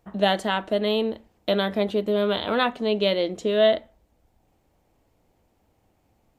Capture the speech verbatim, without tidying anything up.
that's happening in our country at the moment. And we're not going to get into it.